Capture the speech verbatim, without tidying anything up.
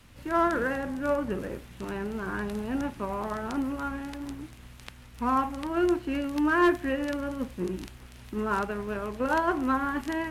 your red rosy lips when I'm in a foreign land. Papa will chew my pretty little feet, Mother will glove my hair.